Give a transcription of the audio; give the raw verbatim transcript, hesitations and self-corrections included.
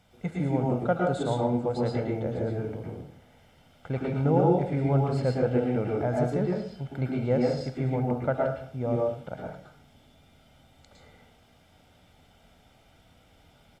if you want to cut the song before setting it as a ringtone. Click no if you want to set the ringtone as it is, and click yes if you want to cut your track.